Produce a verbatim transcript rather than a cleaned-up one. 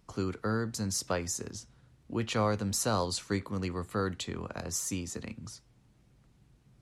include herbs and spices, which are themselves frequently referred to as seasonings.